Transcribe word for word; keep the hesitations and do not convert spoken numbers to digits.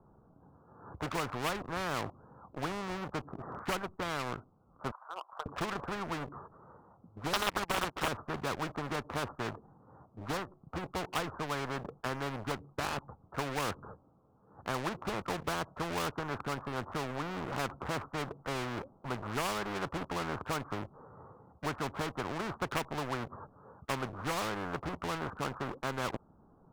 Because right now, we need to shut it down for two to three weeks, get everybody tested that we can get tested, get people isolated, and then get back to work. And we can't go back to work in this country until we have tested a majority of the people in this country, which will take at least a couple of weeks, a majority of the people in this country, and that